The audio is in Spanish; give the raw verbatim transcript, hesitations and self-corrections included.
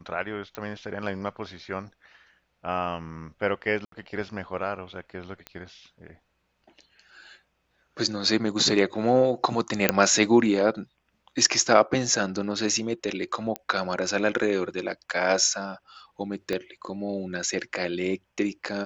contrario, yo también estaría en la misma posición. Am, pero ¿qué es lo que quieres mejorar? O sea, ¿qué es lo que quieres? eh, Pues no sé, me gustaría como, como tener más seguridad. Es que estaba pensando, no sé si meterle como cámaras al alrededor de la casa o meterle como una cerca eléctrica